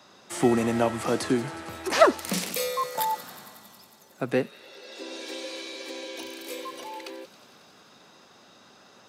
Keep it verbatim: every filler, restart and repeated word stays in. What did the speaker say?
Falling in love with her too. A bit.